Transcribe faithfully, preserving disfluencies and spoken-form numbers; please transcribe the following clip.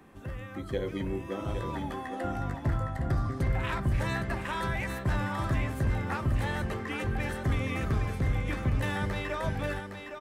Because we moved on. Because we moved on. I've had the highest mountains. I've had the deepest rivers. You can have it all, but